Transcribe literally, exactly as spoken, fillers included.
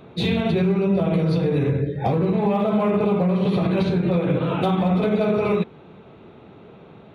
ಹೆಚ್ಚಿನ ಜನರು ಆ ಕೆಲಸ ಇದೆ. ಅವರನ್ನು ವಾದ ಮಾಡ್ತಾರೆ, ಬಹಳಷ್ಟು ಸಂಕಷ್ಟ ಇರ್ತವೆ. ನಮ್ಮ ಪತ್ರಕರ್ತರು